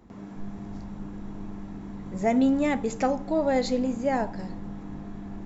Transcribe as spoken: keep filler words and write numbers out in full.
за меня бестолковая железяка